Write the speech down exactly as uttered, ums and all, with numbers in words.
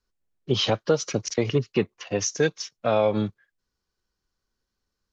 Ich habe das tatsächlich getestet. Ähm,